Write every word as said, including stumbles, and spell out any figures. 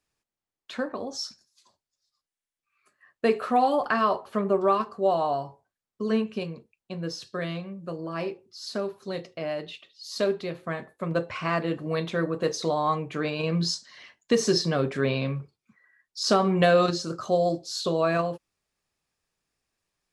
turtles. They crawl out from the rock wall, blinking in the spring, the light so flint-edged, so different from the padded winter with its long dreams. This is no dream. Some nose the cold soil